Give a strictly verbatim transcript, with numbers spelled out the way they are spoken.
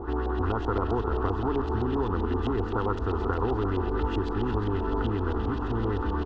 Наша работа позволит миллионам людей оставаться здоровыми, счастливыми и энергичными